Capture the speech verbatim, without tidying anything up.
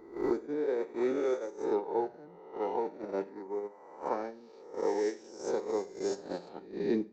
With it, with it still open, we're hoping that we will find a way to settle this in